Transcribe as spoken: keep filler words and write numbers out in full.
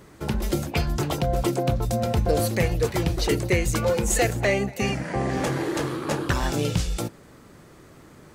Non spendo più un centesimo in serpenti. Ami.